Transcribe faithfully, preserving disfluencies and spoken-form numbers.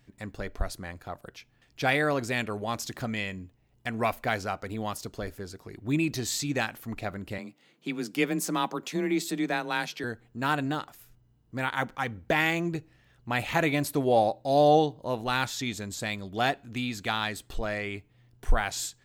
and play press man coverage. Jair Alexander wants to come in and rough guys up, and he wants to play physically. We need to see that from Kevin King. He was given some opportunities to do that last year, not enough. I mean, I, I banged my head against the wall all of last season saying, let these guys play press